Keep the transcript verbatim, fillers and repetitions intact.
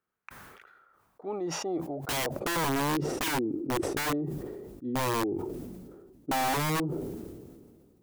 Kunisi uka kuniisi nse, iyoo, nno.